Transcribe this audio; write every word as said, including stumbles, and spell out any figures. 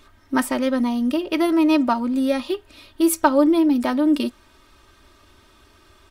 मसाले बनाएंगे। इधर मैंने बाउल लिया है, इस बाउल में मैं डालूंगी